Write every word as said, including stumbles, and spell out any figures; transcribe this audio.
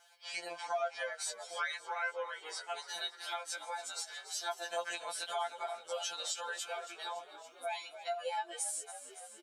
Hidden projects, quiet rivalries, unintended consequences, stuff that nobody wants to talk about. Those are the stories we gotta be telling. Right, and we have this